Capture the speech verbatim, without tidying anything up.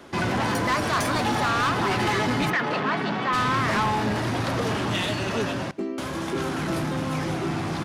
ได้จ่ายเท่าไหร่ดีจ้าที่สามสิบห้าสิบจ้าเอา